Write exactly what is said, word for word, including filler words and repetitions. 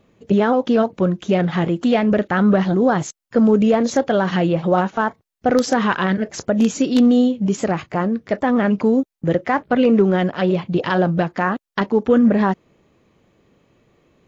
Piao Kiok pun kian hari kian bertambah luas. Kemudian setelah ayah wafat, perusahaan ekspedisi ini diserahkan ke tanganku. Berkat perlindungan ayah di alam baka, aku pun berhasil